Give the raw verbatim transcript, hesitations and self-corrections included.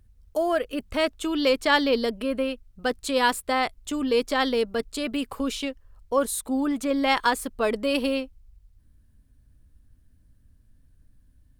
होर इत्थै झूले झाले लग्गे दे बच्चे आस्तै झूले झाले बच्चे बी खुश होर स्कूल जेल्लै अस पढ़दे हे